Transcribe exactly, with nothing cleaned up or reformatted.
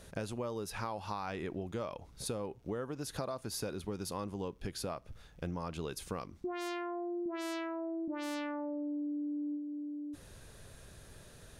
as well as how high it will go. So wherever this cutoff is set is where this envelope picks up and modulates from.